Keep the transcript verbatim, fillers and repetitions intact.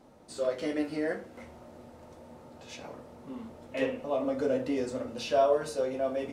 So I came in here to shower. Mm. And a lot of my good ideas when I'm in the shower, so you know, maybe